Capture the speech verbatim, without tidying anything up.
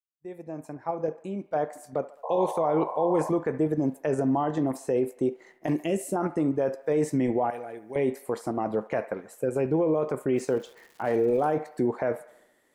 dividends and how that impacts, but also I always look at dividends as a margin of safety and as something that pays me while I wait for some other catalyst. As I do a lot of research, I like to have